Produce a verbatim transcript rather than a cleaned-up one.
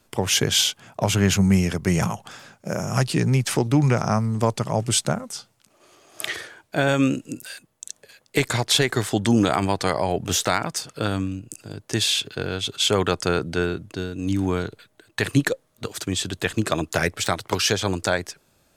proces als resumeren bij jou? Uh, had je niet voldoende aan wat er al bestaat? Um, ik had zeker voldoende aan wat er al bestaat. Um, het is uh, zo dat de, de, de nieuwe techniek, of tenminste de techniek al een tijd bestaat, het proces al een tijd